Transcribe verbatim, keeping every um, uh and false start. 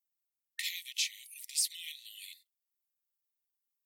Curvature of the smile line.